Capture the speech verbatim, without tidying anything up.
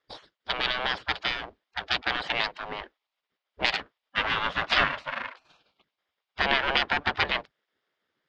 También además falta, falta conocimiento mío. Mira, tenemos dos opciones. Tener una papa caliente